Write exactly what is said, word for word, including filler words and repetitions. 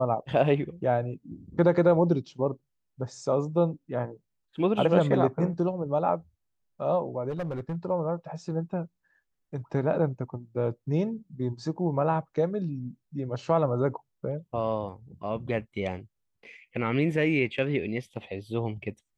الملعب. ايوه. يعني كده كده مودريتش برضه، بس قصدا يعني بس مودريتش عارف مبقاش لما يلعب الاثنين كمان. طلعوا من الملعب. اه وبعدين لما الاثنين طلعوا من الملعب تحس ان انت انت لا ده انت كنت اتنين بيمسكوا ملعب كامل يمشوه على مزاجهم، فاهم؟ اه اه بجد يعني، كانوا عاملين زي تشافي وانيستا في عزهم كده.